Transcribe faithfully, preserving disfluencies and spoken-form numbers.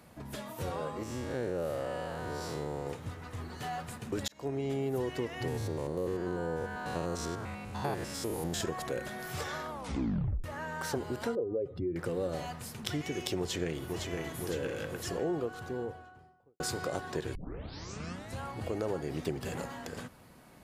打ち込みの音とその話すごい面白くて、その歌がうまいっていうよりかは聴いてて気持ちがいい気持ちがいいで、その音楽とすごく合ってる。これ生で見てみたいなって